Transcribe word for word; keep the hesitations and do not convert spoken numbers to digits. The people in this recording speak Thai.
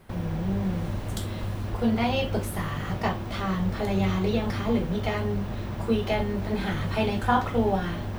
คุณได้ปรึกษากับทางภรรยาหรือยังคะหรือมีการคุยกันปัญหาภายในครอบครัว